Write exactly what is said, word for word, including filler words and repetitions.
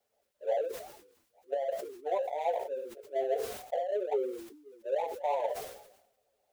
right? That your actions will always be more powerful